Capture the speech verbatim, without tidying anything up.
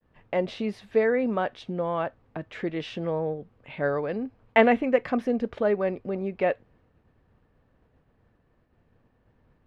And she's very much not a traditional heroine. And I think that comes into play when, when you get